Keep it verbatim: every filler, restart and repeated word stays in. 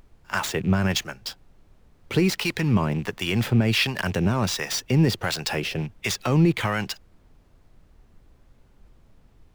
asset management. Please keep in mind that the information and analysis in this presentation is only current